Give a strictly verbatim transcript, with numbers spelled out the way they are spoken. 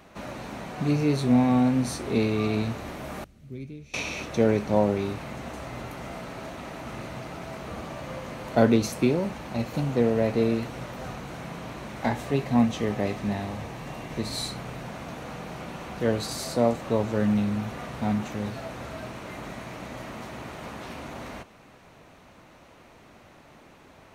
This is once a British territory. Are they still? I think they're already a free country right now. This they're a self-governing country.